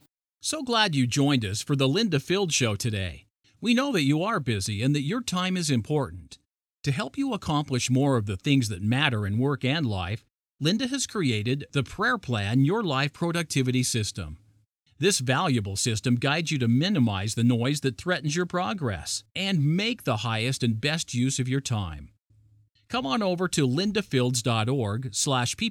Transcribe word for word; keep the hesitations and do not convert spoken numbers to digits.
So glad you joined us for the Linda Field Show today. We know that you are busy and that your time is important. To help you accomplish more of the things that matter in work and life, Linda has created the Prayer Plan Your Life Productivity System. This valuable system guides you to minimize the noise that threatens your progress and make the highest and best use of your time. Come on over to linda fields dot org slash P